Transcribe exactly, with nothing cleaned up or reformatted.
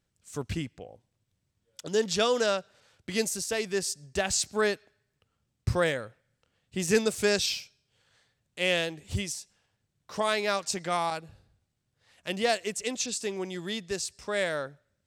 for people. And then Jonah begins to say this desperate prayer. He's in the fish, and he's crying out to God. And yet, it's interesting when you read this prayer,